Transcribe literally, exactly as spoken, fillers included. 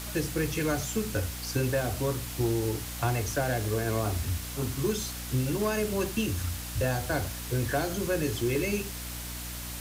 șaptesprezece la sută sunt de acord cu anexarea Groenlandei. În plus, nu are motiv de atac. În cazul Venezuelei,